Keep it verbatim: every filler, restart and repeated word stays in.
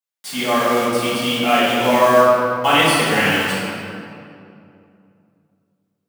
T R O T T I U R on Instagram.